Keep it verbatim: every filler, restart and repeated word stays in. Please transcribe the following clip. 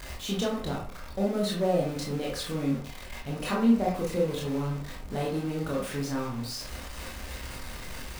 She jumped up, almost ran into the next room, and coming back with her little one, laid him in Godfrey's arms.